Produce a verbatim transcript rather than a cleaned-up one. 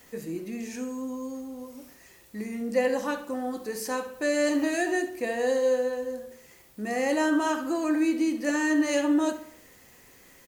Lever du jour, l'une d'elles raconte sa peine de cœur, mais la Margot lui dit d'un air moqueur: